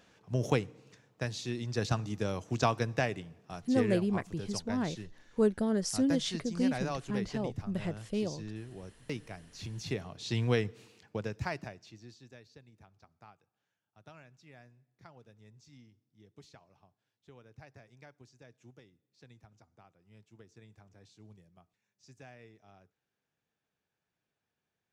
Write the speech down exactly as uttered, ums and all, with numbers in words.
牧会，但是因着上帝的呼召跟带领啊，接任华府的总干事。Who had gone as soon as she could leave him to find help, but had failed. 其实我倍感亲切啊，是因为我的太太其实是在圣礼堂长大的啊。当然，既然看我的年纪也不小了哈，所以我的太太应该不是在竹北圣礼堂长大的，因为竹北圣礼堂才十五年嘛，是在呃。